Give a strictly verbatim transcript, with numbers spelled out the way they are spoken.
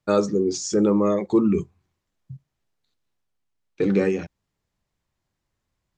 نازلة من السينما كله، تلقى أي حاجة.